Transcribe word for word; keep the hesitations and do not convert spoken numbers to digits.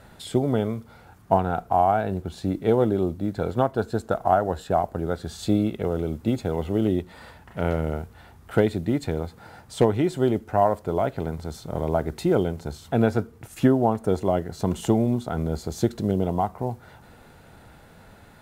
zoom in on an eye and you could see every little detail. It's not just, just the eye was sharp, but you actually see every little detail. It was really uh, crazy details. So he's really proud of the Leica lenses, or the Leica T L lenses. And there's a few ones, there's like some zooms and there's a sixty millimeter macro.